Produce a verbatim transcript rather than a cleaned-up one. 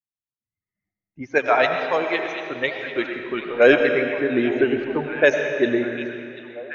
Diese Reihenfolge ist zunächst durch die kulturell bedingte Leserichtung festgelegt.